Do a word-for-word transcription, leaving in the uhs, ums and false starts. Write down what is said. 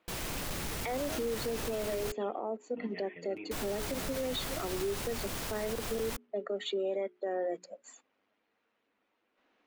End-user surveys are also conducted to collect information on usage of privately negotiated derivatives.